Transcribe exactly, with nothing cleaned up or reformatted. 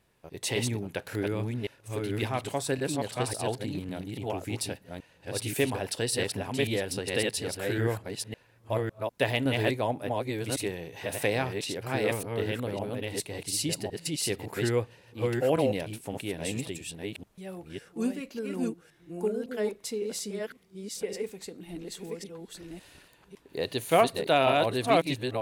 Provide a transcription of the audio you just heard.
testninger, der kører. Fordi vi har trods alt enogtres afdelinger i Bovita, og de femoghalvtreds af dem, de er altså i stand til at køre. Og der handler det ikke om, at vi skal have færre til at køre. Det handler om, at vi skal have de sidste til at kunne køre i et ordinært fungerende system. Jeg har jo udviklet nogle gode greb til at sige, at jeg skal for eksempel handles hurtigt. Ja, det første, der er, og det vigtigste ved